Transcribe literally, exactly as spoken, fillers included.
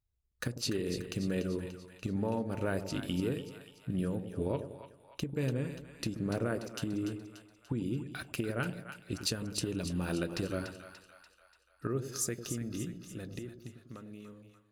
ka ce kimedo gimo marac i iye nyo kwok ki bene tic marac ki wi akira i cam tye lamal atika. Ruth Sekindi ladit ma ngiyo